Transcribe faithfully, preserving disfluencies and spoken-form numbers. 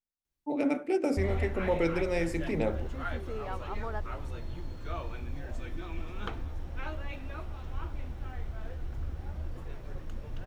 O ganar plata, sino que es como aprender una disciplina, po. Sí, sí, sí, am- amor a todo.